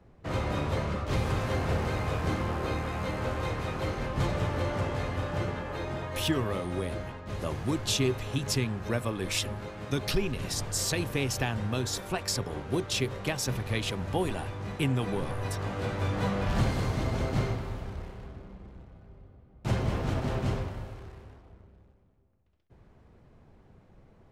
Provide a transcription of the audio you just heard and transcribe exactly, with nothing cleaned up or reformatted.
Purowin, the wood chip heating revolution. The cleanest, safest and most flexible wood chip gasification boiler in the world.